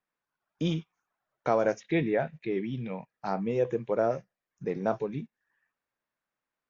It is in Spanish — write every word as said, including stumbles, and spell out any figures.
Y Kvaratskhelia, que vino a media temporada del Napoli,